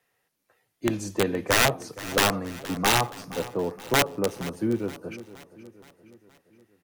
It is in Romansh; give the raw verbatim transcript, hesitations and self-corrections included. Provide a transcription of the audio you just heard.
Ils delegats l'han intimats da tour tuot las masüras da stabilitad.